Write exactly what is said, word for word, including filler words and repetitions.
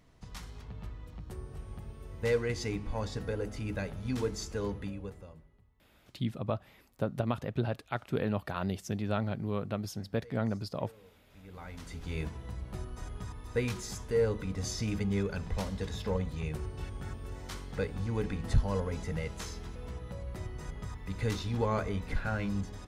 There is a possibility that you would still be with them. Tief, aber da, da macht Apple halt aktuell noch gar nichts. Die sagen halt nur, da bist du ins Bett gegangen, da bist du auf. They'd still be deceiving you and plotting to destroy you. But you would be tolerating it. Because you are a kind